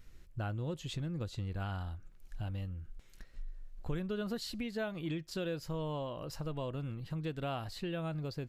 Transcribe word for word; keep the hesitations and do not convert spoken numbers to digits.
나누어 주시는 것이니라. 아멘. 고린도전서 십이 장 일 절에서 사도 바울은 형제들아 신령한 것에